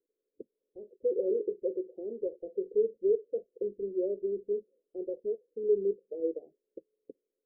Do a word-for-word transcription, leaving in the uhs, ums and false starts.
Aktuell ist er Dekan der Fakultät Wirtschaftsingenieurwesen an der Hochschule Mittweida.